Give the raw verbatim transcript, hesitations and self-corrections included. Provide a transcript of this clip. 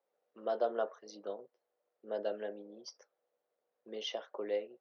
Madame la présidente, madame la ministre, mes chers collègues,